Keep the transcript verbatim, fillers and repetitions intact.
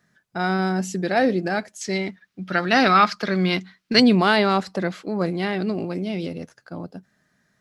а, собираю редакции, управляю авторами, нанимаю авторов, увольняю. Ну, увольняю я редко кого-то.